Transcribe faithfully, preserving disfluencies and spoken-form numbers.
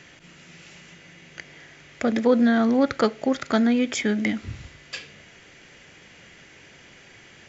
подводная лодка куртка на ютубе